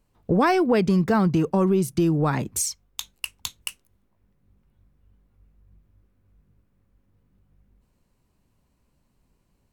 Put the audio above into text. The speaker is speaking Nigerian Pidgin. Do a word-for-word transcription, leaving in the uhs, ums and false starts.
Why wedding gown dey always dey white?